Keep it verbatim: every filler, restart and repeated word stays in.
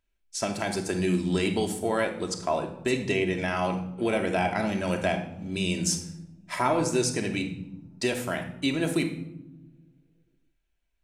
Sometimes it's a new label for it. Let's call it big data now, whatever that, I don't even know what that means. How is this going to be different? Even if we